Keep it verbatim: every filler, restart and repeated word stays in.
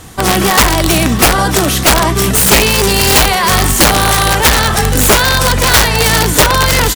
Geldi Baduşka, синие озера, золотая зорюшка.